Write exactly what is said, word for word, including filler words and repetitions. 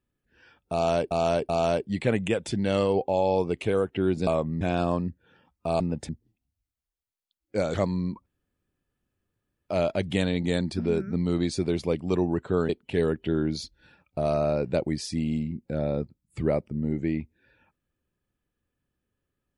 Uh, uh, uh, you kind of get to know all the characters in um, town. Um, the t- uh, come uh, again and again to the, mm-hmm. the movie. So there's like little recurrent characters uh, that we see uh, throughout the movie.